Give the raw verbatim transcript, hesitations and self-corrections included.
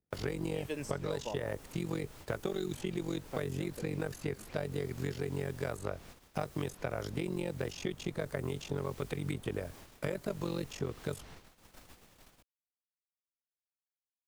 поглощая активы, которые усиливают позиции на всех стадиях движения газа, от месторождения до счетчика конечного потребителя. Это было четко